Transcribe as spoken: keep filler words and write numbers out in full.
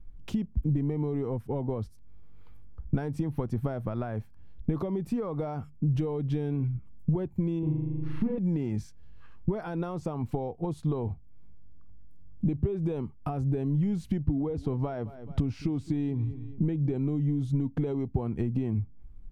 keep the memory of August nineteen forty-five alive. The committee oga Georgian Whitney Fredness were announced am for Oslo. They praise them as them use people where survive to show say make them no use nuclear weapon again.